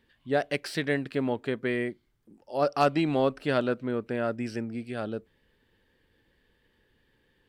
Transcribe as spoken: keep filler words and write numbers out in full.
یا ایکسیڈنٹ کے موقع پہ آدھی موت کی حالت میں ہوتے ہیں, آدھی زندگی کی حالت.